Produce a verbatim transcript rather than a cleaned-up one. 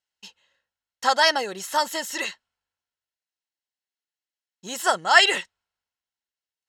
ただいまより参戦する。いざ参る。